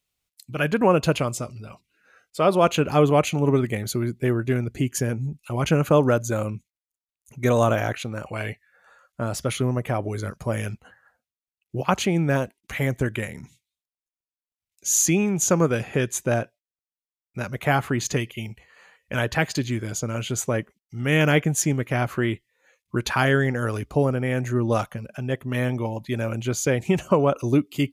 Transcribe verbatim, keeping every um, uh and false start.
But I did want to touch on something though. So I was watching, I was watching a little bit of the game. So we, they were doing the peeks in. I watch N F L Red Zone, get a lot of action that way, uh, especially when my Cowboys aren't playing. Watching that Panther game, seeing some of the hits that that McCaffrey's taking, and I texted you this, and I was just like, man, I can see McCaffrey retiring early, pulling an Andrew Luck and a Nick Mangold, you know, and just saying, you know what, Luke